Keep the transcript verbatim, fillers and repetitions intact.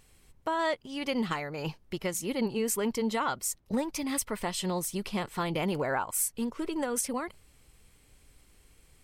But you didn't hire me because you didn't use LinkedIn Jobs. LinkedIn has professionals you can't find anywhere else, including those who aren't